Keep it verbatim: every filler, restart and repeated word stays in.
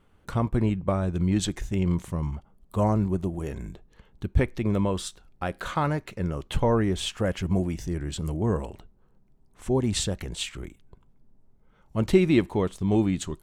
accompanied by the music theme from Gone with the Wind, depicting the most iconic and notorious stretch of movie theaters in the world, forty-second Street. On T V, of course, the movies were